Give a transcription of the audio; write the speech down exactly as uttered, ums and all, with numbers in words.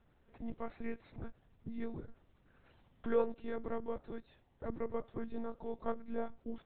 непосредственно делаю. Пленки обрабатывать, обрабатываю одинаково как для уст,